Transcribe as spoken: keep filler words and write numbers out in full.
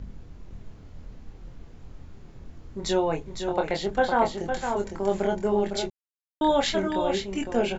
джой а покажи пожалуйста фотку лабрадорчика хорошенького и ты тоже